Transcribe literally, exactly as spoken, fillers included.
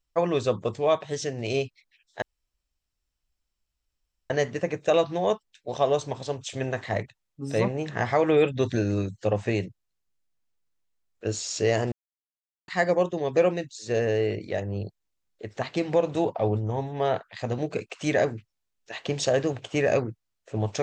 حاولوا يظبطوها بحيث ان ايه، انا اديتك الثلاث نقط وخلاص ما خصمتش منك حاجه. فاهمني، بالظبط. هيحاولوا يرضوا الطرفين. بس يعني حاجه برضو ما بيراميدز آه، يعني التحكيم برضو، او ان هم خدموك كتير قوي. التحكيم ساعدهم كتير قوي في ماتشات